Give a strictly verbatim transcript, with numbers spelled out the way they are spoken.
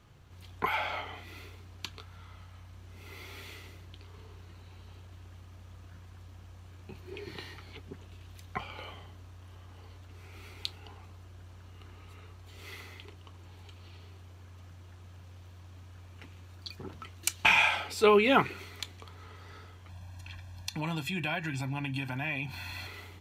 So yeah, one of the few dye drinks I'm going to give an A.